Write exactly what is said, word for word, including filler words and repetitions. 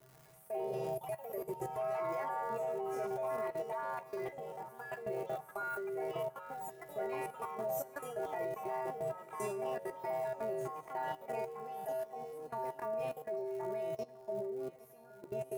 Aunque también, también, como